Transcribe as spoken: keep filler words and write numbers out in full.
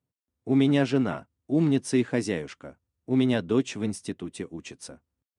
У меня жена, умница и хозяюшка, у меня дочь в институте учится.